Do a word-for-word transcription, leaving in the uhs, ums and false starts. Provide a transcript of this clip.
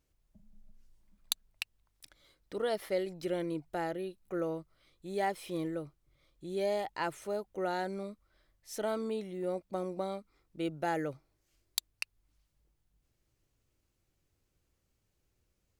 Turɛ fɛl jirani pari klɔ iya fiɛlɔ yɛ afuɛ klɔanu sran million kpangban bebalɔ.